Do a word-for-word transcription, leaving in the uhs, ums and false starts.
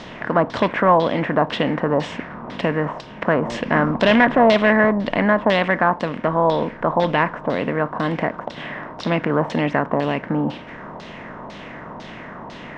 like cultural introduction to this to this place. Um, but I'm not sure I ever heard. I'm not sure I ever got the the whole the whole backstory, the real context. There might be listeners out there like me.